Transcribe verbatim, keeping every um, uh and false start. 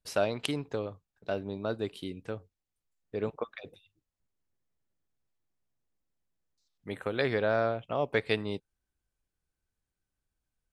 Estaba en quinto, las mismas de quinto. Era un coquete. Mi colegio era, no, pequeñito.